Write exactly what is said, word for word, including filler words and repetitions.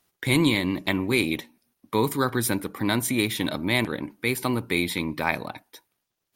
Pinyin and Wade both represent the pronunciation of Mandarin based on the Beijing dialect.